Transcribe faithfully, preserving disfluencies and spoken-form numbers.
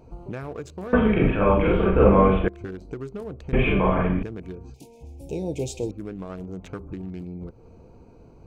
Now, as far as we can tell, just like the most pictures, there was no intention behind these images. They are just our human minds interpreting meaning with